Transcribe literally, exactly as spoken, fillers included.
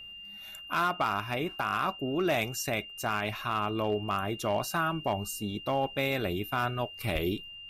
阿爸喺打鼓嶺石寨下路買左三磅士多啤梨返屋企